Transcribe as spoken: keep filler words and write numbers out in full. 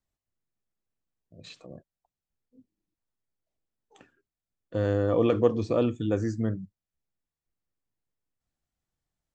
ماشي تمام. آه، اقول لك برضو سؤال في اللذيذ منه.